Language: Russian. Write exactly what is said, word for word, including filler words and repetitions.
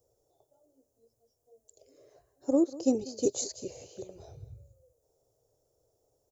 русские мистические фильмы